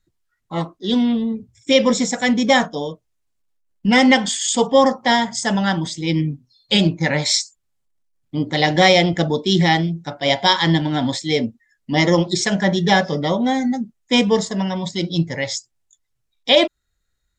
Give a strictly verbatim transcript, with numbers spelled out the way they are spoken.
uh, yung favor siya sa kandidato na nagsuporta sa mga Muslim interest. Yung kalagayan, kabutihan, kapayapaan ng mga Muslim. Mayroong isang kandidato daw nga nag-favor sa mga Muslim interest. Eh,